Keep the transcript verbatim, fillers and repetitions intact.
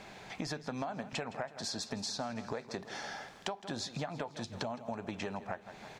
is at the moment general practice has been so neglected. Doctors, young doctors don't want to be general practitioners.